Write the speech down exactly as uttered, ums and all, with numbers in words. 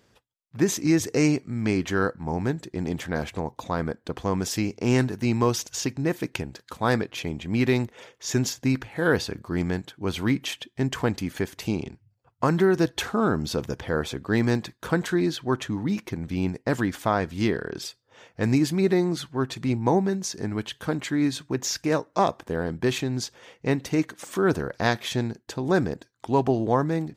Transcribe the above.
This is a major moment in international climate diplomacy and the most significant climate change meeting since the Paris Agreement was reached in twenty fifteen. Under the terms of the Paris Agreement, countries were to reconvene every five years, and these meetings were to be moments in which countries would scale up their ambitions and take further action to limit global warming